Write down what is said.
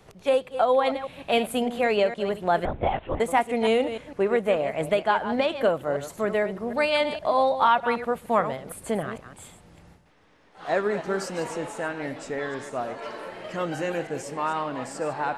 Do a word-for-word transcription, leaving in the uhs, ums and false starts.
Jake Owen and sing karaoke with Love and Death. This afternoon, we were there as they got makeovers for their Grand Ole Opry performance tonight. Every person that sits down in your chair is like, comes in with a smile and is so happy.